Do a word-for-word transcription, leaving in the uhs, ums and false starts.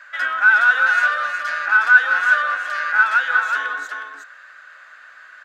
Caballos, caballos, caballos.